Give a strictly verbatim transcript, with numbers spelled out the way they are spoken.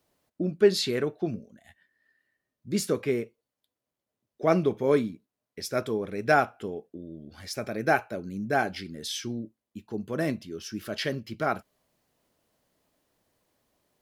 un pensiero comune, visto che quando poi è stato redatto, è stata redatta un'indagine sui componenti o sui facenti parte